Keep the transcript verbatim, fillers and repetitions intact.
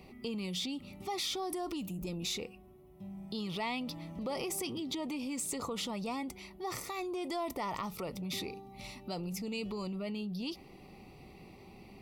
انرژی و شادابی دیده میشه. این رنگ باعث ایجاد حس خوشایند و خنده‌دار در افراد میشه و میتونه به عنوان یک